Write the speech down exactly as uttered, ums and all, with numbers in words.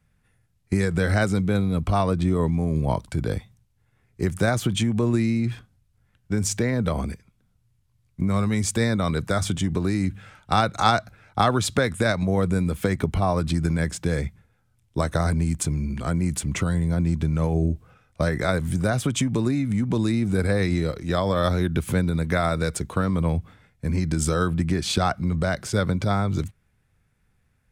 Yeah, there hasn't been an apology or a moonwalk today. If that's what you believe, then stand on it. You know what I mean? Stand on it. If that's what you believe, I I I respect that more than the fake apology the next day. Like I need some I need some training. I need to know. Like I, if that's what you believe, you believe that hey, y- y'all are out here defending a guy that's a criminal and he deserved to get shot in the back seven times. If